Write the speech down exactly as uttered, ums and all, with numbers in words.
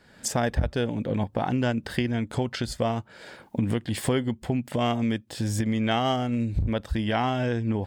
Zeit hatte und auch noch bei anderen Trainern, Coaches war und wirklich vollgepumpt war mit Seminaren, Material, Know-how